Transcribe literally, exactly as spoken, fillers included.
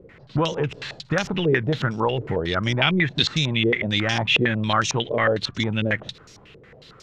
Well, it's definitely a different role for you. I mean, I'm used to seeing you in the action, martial arts being the next